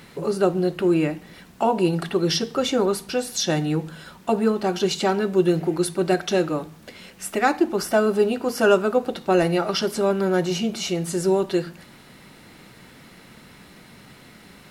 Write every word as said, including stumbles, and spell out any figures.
Ozdobne tuje. Ogień, który szybko się rozprzestrzenił, objął także ściany budynku gospodarczego. Straty powstałe w wyniku celowego podpalenia oszacowano na dziesięć tysięcy złotych.